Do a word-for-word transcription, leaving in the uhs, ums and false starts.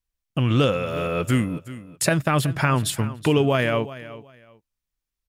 and love. ten thousand pounds from Bulawayo.